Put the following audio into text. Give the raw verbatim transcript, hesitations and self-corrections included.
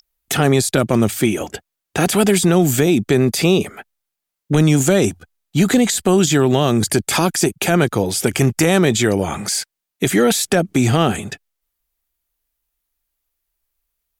time you step on the field. That's why there's no vape in team. When you vape, you can expose your lungs to toxic chemicals that can damage your lungs. If you're a step behind,